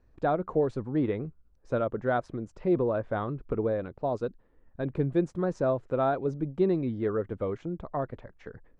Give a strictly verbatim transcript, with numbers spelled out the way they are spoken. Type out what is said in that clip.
out a course of reading, set up a draftsman's table I found put away in a closet, and convinced myself that I was beginning a year of devotion to architecture.